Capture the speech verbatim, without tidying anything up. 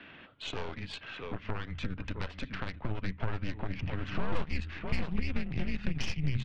So he's referring to the domestic tranquility part of the equation here as well. He's, he's leaving anything she needs